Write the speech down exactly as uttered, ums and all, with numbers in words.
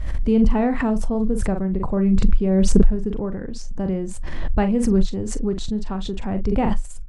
The entire household was governed according to Pierre's supposed orders, that is, by his wishes, which Natasha tried to guess.